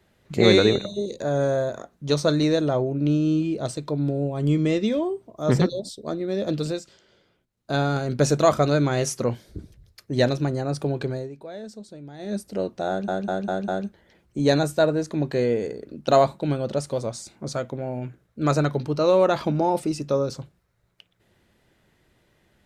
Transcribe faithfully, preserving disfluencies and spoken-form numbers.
Dímelo, dímelo. Que eh, yo salí de la uni hace como año y medio, hace Ujú. dos, año y medio. Entonces ah, empecé trabajando de maestro. Y ya en las mañanas como que me dedico a eso, soy maestro, tal, tal, tal, tal, tal. Y ya en las tardes como que trabajo como en otras cosas. O sea, como más en la computadora, home office y todo eso.